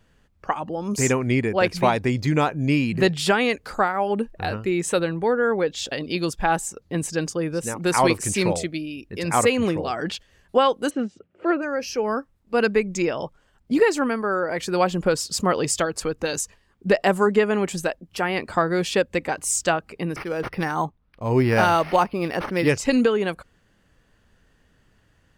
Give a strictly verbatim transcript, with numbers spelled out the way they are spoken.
problems. They don't need it. Like That's the, why they do not need the giant crowd uh-huh. at the southern border, which in Eagles Pass, incidentally, this this week seemed to be it's insanely large. Well, this is further ashore, but a big deal. You guys remember, actually, the Washington Post smartly starts with this, the Ever Given, which was that giant cargo ship that got stuck in the Suez Canal. Oh, yeah. Uh, blocking an estimated yes. ten billion of